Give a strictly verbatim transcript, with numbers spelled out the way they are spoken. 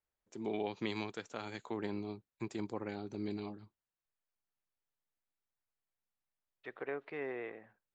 Tipo, vos mismo te estás descubriendo en tiempo real también ahora. Yo creo que